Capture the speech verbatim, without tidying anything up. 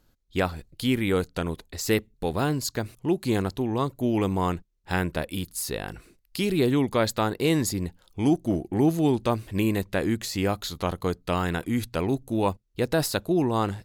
ja kirjoittanut Seppo Vänskä, lukijana tullaan kuulemaan häntä itseään. Kirja julkaistaan ensin luku luvulta niin, että yksi jakso tarkoittaa aina yhtä lukua, ja tässä kuullaan